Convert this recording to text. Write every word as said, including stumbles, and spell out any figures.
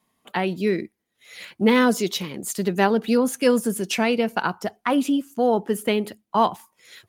A U. Now's your chance to develop your skills as a trader for up to eighty-four percent off.